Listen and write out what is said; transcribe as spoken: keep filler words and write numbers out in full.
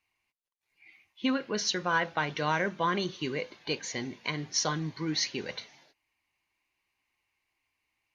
Hewitt was survived by daughter Bonnie Hewitt Dixon and son Bruce Hewitt.